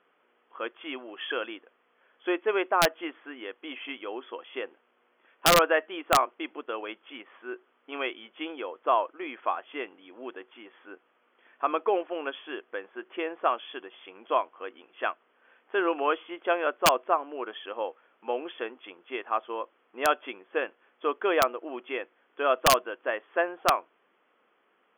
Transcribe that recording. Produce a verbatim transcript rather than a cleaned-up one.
和祭物设立的，所以这位大祭司也必须有所献的。他若在地上，必不得为祭司，因为已经有照律法献礼物的祭司。他们供奉的事本是天上事的形状和影像，正如摩西将要造帐幕的时候，蒙神警戒他说：你要谨慎，做各样的物件都要照着在山上